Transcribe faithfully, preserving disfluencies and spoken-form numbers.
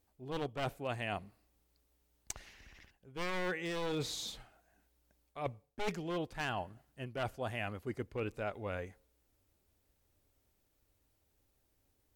little Bethlehem. There is a big little town in Bethlehem, if we could put it that way.